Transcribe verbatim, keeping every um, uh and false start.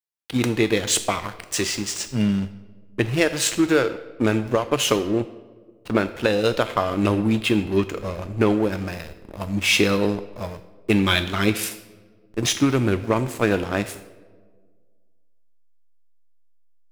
give den det der spark til sidst. Mm. Men her der slutter man Rubber Soul, som er en plade, der har Norwegian Wood og Nowhere Man og Michelle og In My Life. Den slutter med Run For Your Life.